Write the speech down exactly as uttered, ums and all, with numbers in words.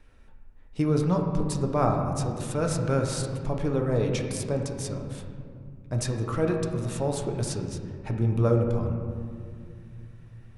He was not put to the bar until the first burst of popular rage had spent itself, until the credit of the false witnesses had been blown upon.